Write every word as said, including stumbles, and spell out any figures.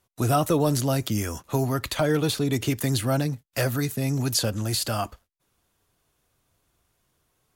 Without the ones like you, who work tirelessly to keep things running, everything would suddenly stop.